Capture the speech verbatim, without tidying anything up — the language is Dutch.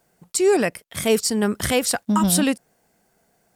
Tuurlijk geeft ze hem, geeft ze mm-hmm. absoluut